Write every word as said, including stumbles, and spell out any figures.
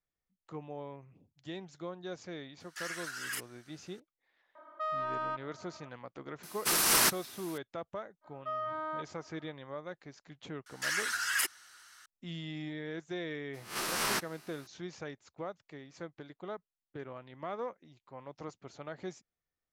como James Gunn ya se hizo cargo de lo de D C y del universo cinematográfico, empezó su etapa con esa serie animada que es Creature Commandos, y es de prácticamente el Suicide Squad que hizo en película, pero animado y con otros personajes